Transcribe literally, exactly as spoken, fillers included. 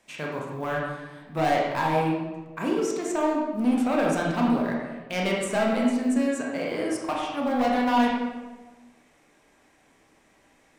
show before, but I I used to sell nude photos on Tumblr, and in some instances it is questionable whether or not